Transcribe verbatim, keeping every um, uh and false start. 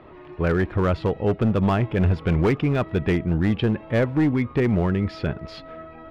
Larry Caressel opened the mic and has been waking up the Dayton region every weekday morning since.